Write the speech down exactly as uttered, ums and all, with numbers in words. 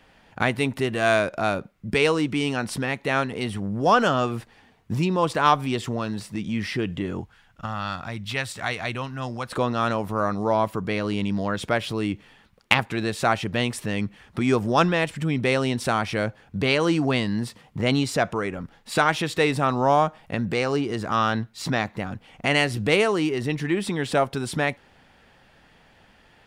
I think that uh, uh, Bayley being on SmackDown is one of the most obvious ones that you should do. Uh, I just, I, I don't know what's going on over on Raw for Bayley anymore, especially after this Sasha Banks thing. But you have one match between Bayley and Sasha. Bayley wins, then you separate them. Sasha stays on Raw, and Bayley is on SmackDown. And as Bayley is introducing herself to the Smack...